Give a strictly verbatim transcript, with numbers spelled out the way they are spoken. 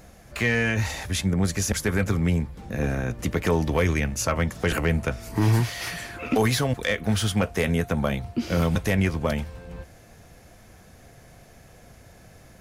Que o bichinho da música sempre esteve dentro de mim, uh, tipo aquele do Alien, sabem, que depois rebenta. Uhum. Ou isso é como se fosse uma ténia também, uh, uma ténia do bem.